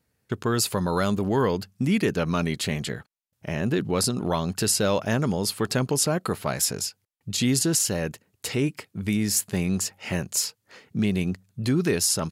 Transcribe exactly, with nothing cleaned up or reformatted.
Shippers from around the world needed a money changer, and it wasn't wrong to sell animals for temple sacrifices. Jesus said, "Take these things hence," meaning do this some